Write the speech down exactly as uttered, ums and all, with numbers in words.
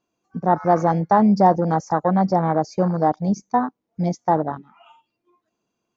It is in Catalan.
Representant ja d'una segona generació modernista més tardana.